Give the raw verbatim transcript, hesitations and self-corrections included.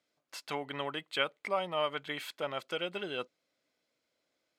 tog Nordic Jet Line över driften efter rederiet.